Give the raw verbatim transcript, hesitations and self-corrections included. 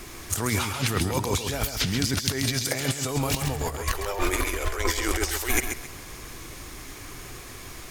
three hundred local chefs, music stages, and so much more. Quell Media brings you this free